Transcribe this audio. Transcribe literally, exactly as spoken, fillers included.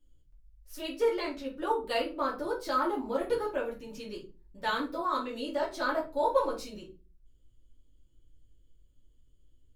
Switzerland ట్రిప్లో guide మాతో చాలా మొరటుగా ప్రవర్తించింది, దాంతో ఆమె మీద చాలా కోపమొచ్చింది.